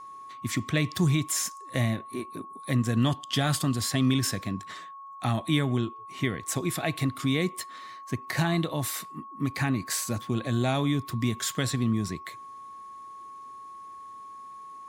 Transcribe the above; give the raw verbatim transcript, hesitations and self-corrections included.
If you play two hits uh, and they're not just on the same millisecond, our ear will hear it. So if I can create the kind of mechanics that will allow you to be expressive in music,